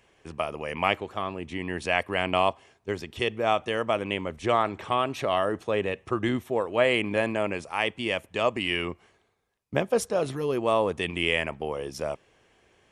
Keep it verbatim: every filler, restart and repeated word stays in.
by the way, Michael Conley Junior, Zach Randolph. There's a kid out there by the name of John Conchar who played at Purdue Fort Wayne, then known as I P F W. Memphis does really well with Indiana boys. Uh,